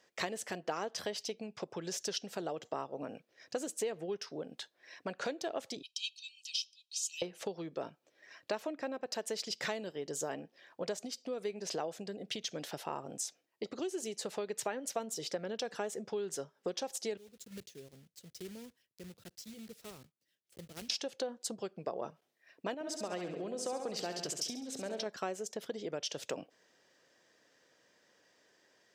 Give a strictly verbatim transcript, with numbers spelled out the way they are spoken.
Keine skandalträchtigen, populistischen Verlautbarungen. Das ist sehr wohltuend. Man könnte auf die Idee kommen, der Spuk sei vorüber. Davon kann aber tatsächlich keine Rede sein. Und das nicht nur wegen des laufenden Impeachment-Verfahrens. Ich begrüße Sie zur Folge zweiundzwanzig der Managerkreis Impulse, Wirtschaftsdialoge zum Mithören, zum Thema Demokratie in Gefahr, vom Brandstifter zum Brückenbauer. Mein Name ist Marion Ohnesorg und ich leite das Team des Managerkreises der Friedrich-Ebert-Stiftung.